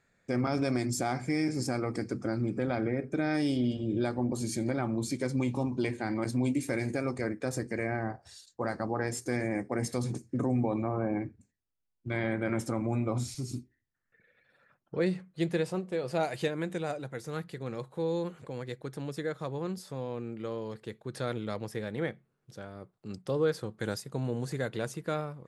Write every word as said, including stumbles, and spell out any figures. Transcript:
Temas de mensajes, o sea, lo que te transmite la letra y la composición de la música es muy compleja, ¿no? Es muy diferente a lo que ahorita se crea por acá, por este, por estos rumbos, ¿no? De, de, de nuestro mundo. Oye, qué interesante. O sea, generalmente la- las personas que conozco como que escuchan música de Japón son los que escuchan la música de anime. O sea, mm, todo eso, pero así como música clásica.